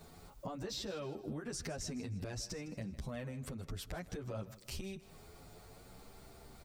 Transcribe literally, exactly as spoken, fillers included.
On this show, we're discussing investing and planning from the perspective of key